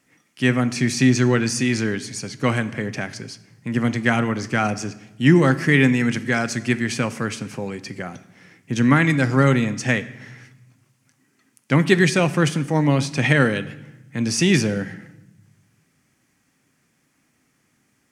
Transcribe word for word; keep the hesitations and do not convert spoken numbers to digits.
Give unto Caesar what is Caesar's. He says, go ahead and pay your taxes. And give unto God what is God's. He says, you are created in the image of God, so give yourself first and fully to God. He's reminding the Herodians, hey, don't give yourself first and foremost to Herod and to Caesar.